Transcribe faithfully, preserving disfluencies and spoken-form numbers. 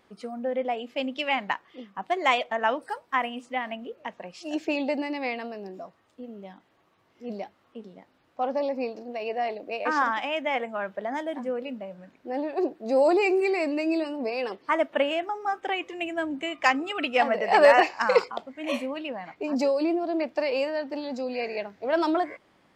കൊണ്ട് ഒരു ലൈഫ് എനിക്ക് വേണ്ട. അപ്പൊ ലവ് കം അറേഞ്ച്ഡ് ആണെങ്കിൽ അത്ര ഇഷ്ടം. ഈ ഫീൽഡിൽ തന്നെ വേണമെന്നുണ്ടോ? ഇല്ല ഇല്ല ഇല്ല പുറത്തുള്ള ഫീൽഡിൽ ഏതായാലും ഏതായാലും കുഴപ്പമില്ല, നല്ലൊരു ജോലി ഉണ്ടായാൽ മതി. നല്ലൊരു ജോലിയെങ്കിലും എന്തെങ്കിലും ഒന്ന് വേണം. അല്ല, പ്രേമം മാത്രമായിട്ടുണ്ടെങ്കിൽ നമുക്ക് കഞ്ഞി പിടിക്കാൻ പറ്റത്തില്ല. അപ്പൊ പിന്നെ ജോലി വേണം. ഈ ജോലി എന്ന് പറയുമ്പോൾ എത്ര ഏത് തരത്തിലുള്ള ജോലി ആയിരിക്കണം? ഇവിടെ നമ്മള്